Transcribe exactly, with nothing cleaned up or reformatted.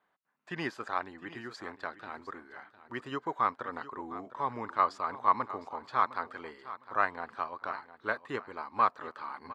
ที่นี่สถานีวิทยุเสียงจากทหารเรือวิทยุเพื่อความตระหนักรู้ข้อมูลข่าวสารความมั่นคงของชาติทางทะเลรายงานข่าวอากาศและเทียบเวลามาตรฐาน